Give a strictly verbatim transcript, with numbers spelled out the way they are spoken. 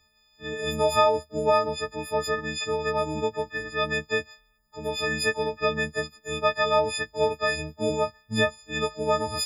En los caos cubanos se puso a servicio de Maduro porque realmente, como se dice coloquialmente, el bacalao se corta en Cuba, ya, y los cubanos